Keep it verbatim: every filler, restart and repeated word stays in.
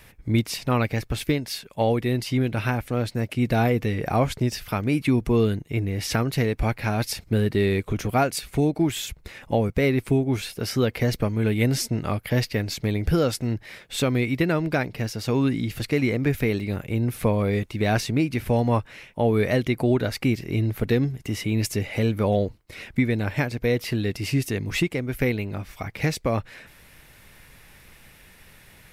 Mit navn er Kasper Svendt, og i denne time der har jeg fornøjelsen af at give dig et øh, afsnit fra Medieubåden, en øh, samtale-podcast med et øh, kulturelt fokus. Og bag det fokus, der sidder Kasper Møller Jensen og Christian Smelling Pedersen, som øh, i denne omgang kaster sig ud i forskellige anbefalinger inden for øh, diverse medieformer, og øh, alt det gode, der er sket inden for dem det seneste halve år. Vi vender her tilbage til øh, de sidste musikanbefalinger fra Kasper.